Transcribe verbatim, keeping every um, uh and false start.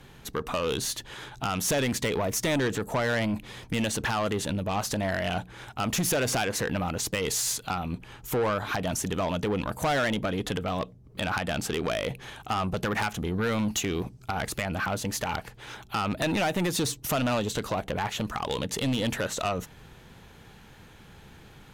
proposed, um, setting statewide standards requiring municipalities in the Boston area um, to set aside a certain amount of space um, for high-density development. They wouldn't require anybody to develop in a high-density way, um, but there would have to be room to uh, expand the housing stock. Um, and you know, I think it's just fundamentally just a collective action problem. It's in the interest of